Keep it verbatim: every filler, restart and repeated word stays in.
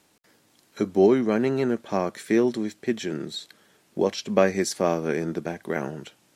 A boy running in a park filled with pigeons, watched by his father in the background.